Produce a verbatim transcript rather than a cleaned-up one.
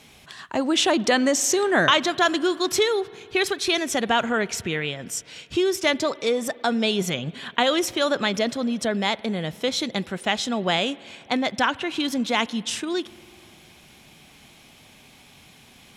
I wish I'd done this sooner. I jumped on the Google too. Here's what Shannon said about her experience. Hughes Dental is amazing. I always feel that my dental needs are met in an efficient and professional way, and that Doctor Hughes and Jackie truly